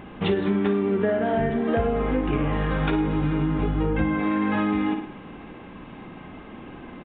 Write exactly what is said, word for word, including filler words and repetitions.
Just knew that I'd love again.